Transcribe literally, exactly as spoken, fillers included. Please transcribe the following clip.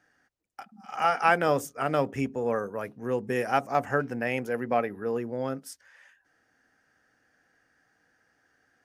I I know s I know people are, like, real big I've I've heard the names everybody really wants.